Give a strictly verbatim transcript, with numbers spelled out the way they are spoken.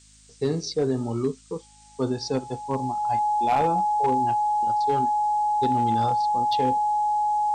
La presencia de moluscos puede ser de forma aislada o en acumulaciones, denominadas concheros.